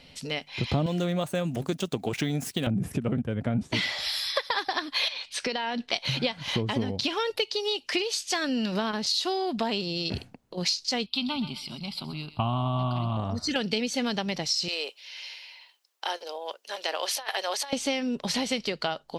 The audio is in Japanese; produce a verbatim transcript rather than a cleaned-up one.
ですね。頼んでみません？僕ちょっと御朱印好きなんですけどみたいな感じで作らんって。いやそうそう、あの基本的にクリスチャンは商売をしちゃいけないんですよね。そういう、あもちろん出店もダメだし、あのなんだろう、おさあのお賽銭お賽銭というかこ